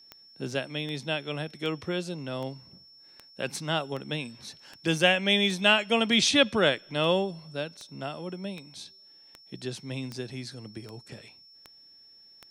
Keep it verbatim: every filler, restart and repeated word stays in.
Does that mean he's not going to have to go to prison? No, that's not what it means. Does that mean he's not going to be shipwrecked? No, that's not what it means. It just means that he's going to be okay.